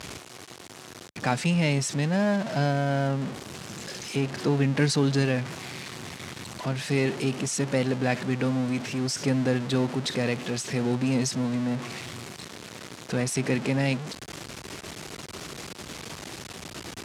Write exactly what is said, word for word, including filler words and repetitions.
काफ़ी हैं इसमें ना। आ, एक तो विंटर सोल्जर है, और फिर एक इससे पहले ब्लैक विडो मूवी थी, उसके अंदर जो कुछ कैरेक्टर्स थे वो भी हैं इस मूवी में। तो ऐसे करके ना एक